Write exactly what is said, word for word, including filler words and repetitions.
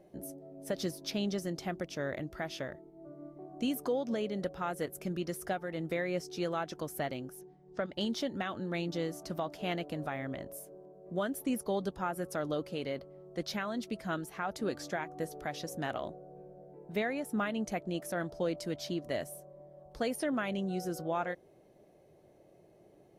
such as changes in temperature and pressure. These gold-laden deposits can be discovered in various geological settings, from ancient mountain ranges to volcanic environments. Once these gold deposits are located, the challenge becomes how to extract this precious metal. Various mining techniques are employed to achieve this. Placer mining uses water